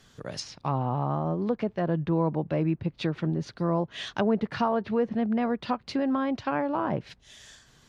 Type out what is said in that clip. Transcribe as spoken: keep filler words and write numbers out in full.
Aw, look at that adorable baby picture from this girl I went to college with and have never talked to in my entire life.